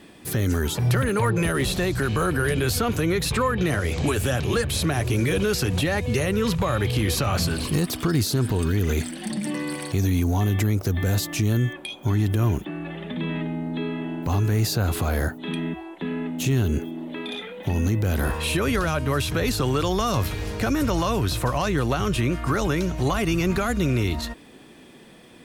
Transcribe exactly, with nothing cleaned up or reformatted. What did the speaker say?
Famers, turn an ordinary steak or burger into something extraordinary with that lip-smacking goodness of Jack Daniel's barbecue sauces. It's pretty simple, really. Either you want to drink the best gin or you don't. Bombay Sapphire. Gin. Only better. Show your outdoor space a little love. Come into Lowe's for all your lounging, grilling, lighting, and gardening needs.